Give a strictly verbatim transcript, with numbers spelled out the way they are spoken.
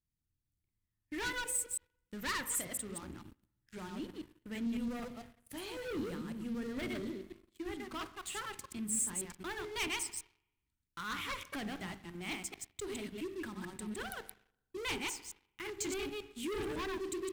Rise, the rat said to Ronnie. Ronnie, when you were very young, you were little, you had got trapped inside a net. I had cut that net to help you come out of the net. And today you are wanting to be